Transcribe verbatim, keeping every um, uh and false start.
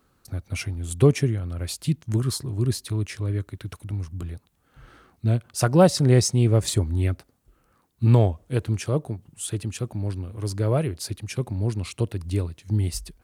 отношения с дочерью, она растит, выросла, вырастила человека, и ты такой думаешь, блин, да? Согласен ли я с ней во всем? Нет. Но этому человеку, с этим человеком можно разговаривать, с этим человеком можно что-то делать вместе.